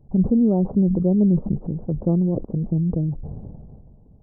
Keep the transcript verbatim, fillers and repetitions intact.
Continuation of the reminiscences of John Watson, M D